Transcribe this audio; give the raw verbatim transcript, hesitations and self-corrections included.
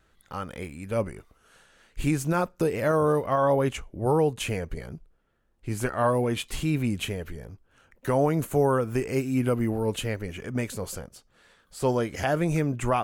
on A E W. He's not the R O H World Champion. He's the R O H T V Champion. Going for the A E W World Championship, it makes no sense. So, like, having him drop